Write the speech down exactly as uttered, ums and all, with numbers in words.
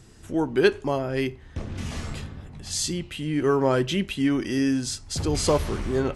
four bit, my C P U or my G P U is still suffering. And